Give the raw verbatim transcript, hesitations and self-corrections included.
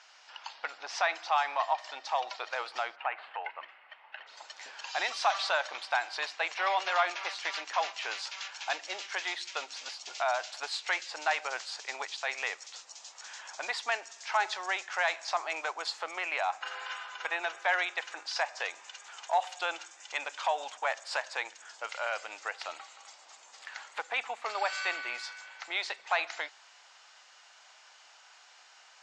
but at the same time were often told that there was no place for them. And in such circumstances, they drew on their own histories and cultures and introduced them to the, uh, to the streets and neighbourhoods in which they lived. And this meant trying to recreate something that was familiar, but in a very different setting, often in the cold, wet setting of urban Britain. For people from the West Indies, music played through